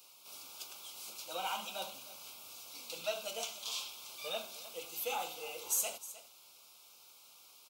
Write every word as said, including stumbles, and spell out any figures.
لو انا عندي مبنى، المبنى ده تمام ارتفاع السقف